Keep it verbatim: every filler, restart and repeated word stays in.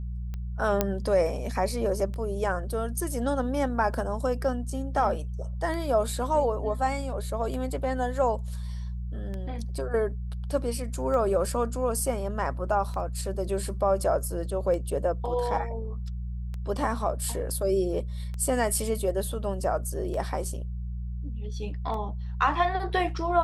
嗯，对，还是有些不一样。就是自己弄的面吧，可能会更筋道一嗯，点。但是有时候对，我我发现有时候因为这边的肉，嗯，嗯就是特别是猪肉，有时候猪肉馅也买不到好吃的，就是包饺子就会觉得不太哦不太好吃。哦，所以现在其实觉得速冻饺子也还行。还行哦。啊，它那对猪肉。